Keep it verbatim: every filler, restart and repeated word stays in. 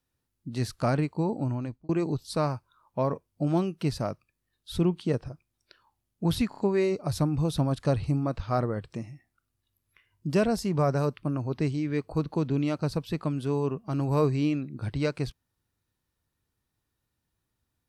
जिस कार्य को उन्होंने पूरे उत्साह और उमंग के साथ शुरू किया था, उसी को वे असंभव समझकर हिम्मत हार बैठते हैं। जरा सी बाधा उत्पन्न होते ही वे खुद को दुनिया का सबसे कमज़ोर, अनुभवहीन, घटिया के